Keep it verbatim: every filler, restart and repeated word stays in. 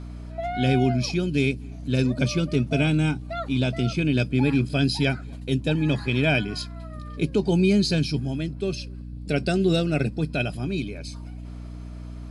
la evolución de la educación temprana y la atención en la primera infancia en términos generales. Esto comienza en sus momentos tratando de dar una respuesta a las familias.